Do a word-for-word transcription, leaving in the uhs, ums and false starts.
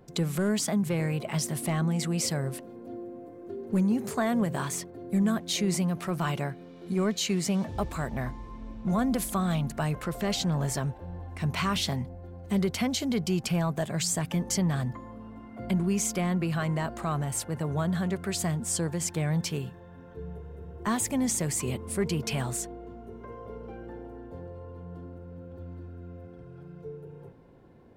diverse and varied as the families we serve. When you plan with us, you're not choosing a provider, you're choosing a partner. One defined by professionalism, compassion, and attention to detail that are second to none. And we stand behind that promise with a one hundred percent service guarantee. Ask an associate for details.